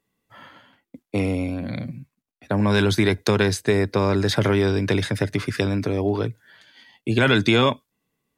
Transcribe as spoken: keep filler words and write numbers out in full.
Eh, era uno de los directores de todo el desarrollo de inteligencia artificial dentro de Google. Y claro, el tío